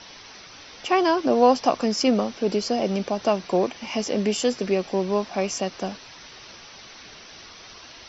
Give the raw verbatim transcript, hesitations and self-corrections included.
China, the world's top consumer, producer and importer of gold, has ambitions to be a global price setter.